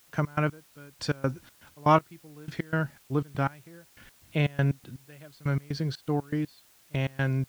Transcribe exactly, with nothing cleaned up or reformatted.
come out of it, but uh, a lot of people live here, live and die here, and they have some amazing stories. And